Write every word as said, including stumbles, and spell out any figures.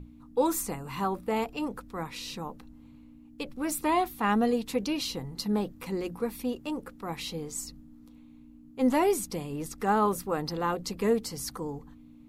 also held their ink brush shop. It was their family tradition to make calligraphy ink brushes. In those days, girls weren't allowed to go to school,